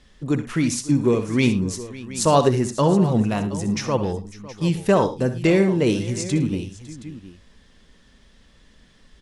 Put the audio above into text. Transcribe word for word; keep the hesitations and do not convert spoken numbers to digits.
Good priest Ugo of Rheims saw that his own homeland was in trouble. He felt that there lay his duty.